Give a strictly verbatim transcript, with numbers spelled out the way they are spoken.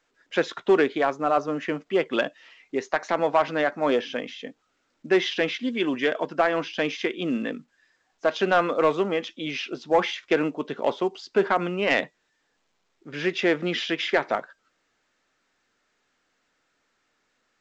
przez których ja znalazłem się w piekle, jest tak samo ważne jak moje szczęście, gdyż szczęśliwi ludzie oddają szczęście innym. Zaczynam rozumieć, iż złość w kierunku tych osób spycha mnie w życie w niższych światach.